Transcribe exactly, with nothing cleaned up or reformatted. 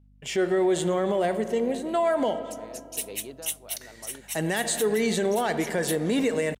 Sugar was normal, everything was normal. And that's the reason why, because immediately